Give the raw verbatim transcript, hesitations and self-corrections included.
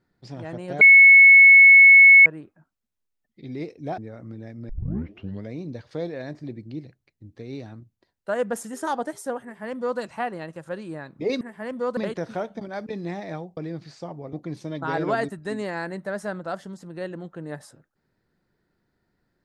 مثلا يعني بريئة ليه؟ لا ملايين، ده كفايه الاعلانات اللي بتجيلك. انت ايه يا عم؟ طيب بس دي صعبه تحسب واحنا حاليا بالوضع الحالي يعني كفريق، يعني ليه احنا حاليا بالوضع انت خرجت من قبل النهائي اهو، ليه ما فيش صعب؟ ولا ممكن السنه الجايه مع الوقت الدنيا يعني انت مثلا ما تعرفش الموسم الجاي اللي ممكن يحصل.